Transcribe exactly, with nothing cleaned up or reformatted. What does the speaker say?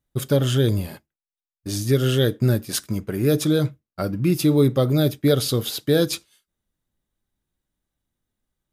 вторжения, сдержать натиск неприятеля, отбить его и погнать персов вспять,